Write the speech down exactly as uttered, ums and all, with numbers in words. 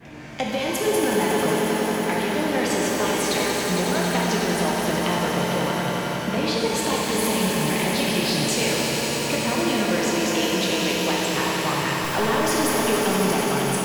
Advancements in the medical are giving nurses faster, more effective results than ever before. They should expect the same from their education too. Capella University's game-changing FlexPath format allows you to set your own deadlines